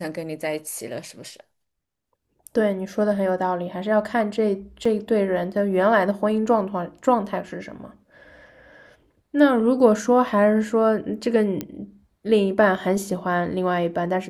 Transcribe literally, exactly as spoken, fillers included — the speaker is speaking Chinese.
想跟你在一起了，是不是？对，你说的很有道理，还是要看这这对人的原来的婚姻状况状态是什么。那如果说还是说这个另一半很喜欢另外一半，但是